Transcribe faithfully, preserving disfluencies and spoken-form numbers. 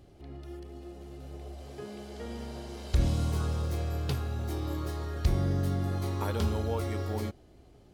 I don't know what you're going